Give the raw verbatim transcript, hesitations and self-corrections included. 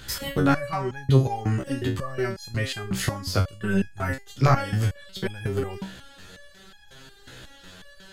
Och där handlar det då om Aidy Bryant, som är känd från Saturday Night Live, spelar huvudroll.